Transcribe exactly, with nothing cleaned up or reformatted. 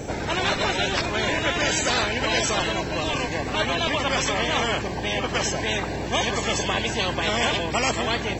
Entra pressão, entra pressão. Entra pressão. Entra pressão. Entra pressão. Vai, vai.